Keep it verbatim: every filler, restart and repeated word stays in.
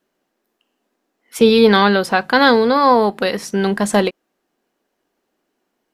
Sí, no, lo sacan a uno, pues nunca sale.